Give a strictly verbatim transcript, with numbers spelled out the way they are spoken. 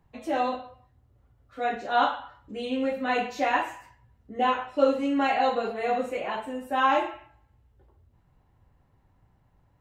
Tilt, crunch up, leaning with my chest, not closing my elbows. My elbows stay out to the side.